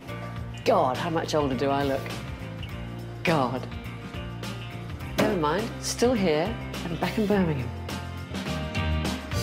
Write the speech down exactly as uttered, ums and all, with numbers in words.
God, how much older do I look? God. Never mind, still here and back in Birmingham.